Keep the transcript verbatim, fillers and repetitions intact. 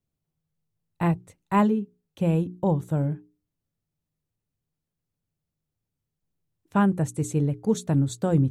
at Ali K. Author. Fantastisille kustannustoimittajille.